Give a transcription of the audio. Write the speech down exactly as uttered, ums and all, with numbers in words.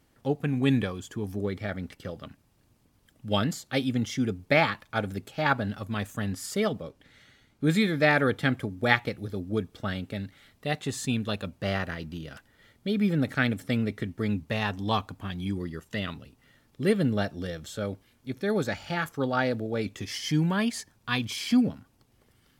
open windows to avoid having to kill them. Once, I even shoot a bat out of the cabin of my friend's sailboat. It was either that or attempt to whack it with a wood plank, and that just seemed like a bad idea. Maybe even the kind of thing that could bring bad luck upon you or your family. Live and let live, so if there was a half-reliable way to shoo mice, I'd shoo them.